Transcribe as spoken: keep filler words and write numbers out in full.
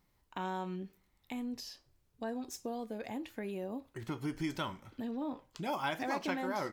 Um, and well, I won't spoil the end for you. Please don't. I won't. No, I think I I'll check her out.